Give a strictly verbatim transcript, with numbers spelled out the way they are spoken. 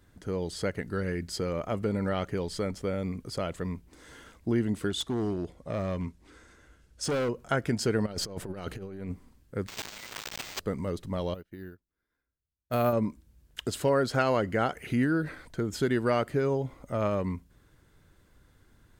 till second grade. So I've been in Rock Hill since then, aside from leaving for school. Um, so I consider myself a Rock Hillian. I've spent most of my life here. Um, as far as how I got here to the city of Rock Hill, um,